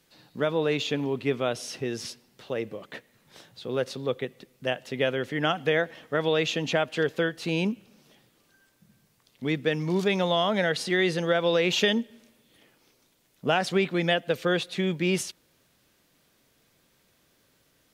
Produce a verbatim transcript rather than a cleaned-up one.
Revelation will give us his playbook. So let's look at that together. If you're not there, Revelation chapter thirteen. We've been moving along in our series in Revelation. Last week we met the first two beasts.